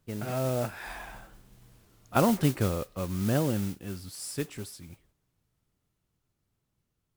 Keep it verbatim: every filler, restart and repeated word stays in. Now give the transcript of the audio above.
In uh, I don't think a, a melon is citrusy.